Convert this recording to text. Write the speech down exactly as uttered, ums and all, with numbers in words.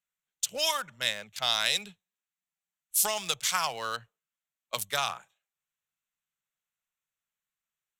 toward mankind from the power of God.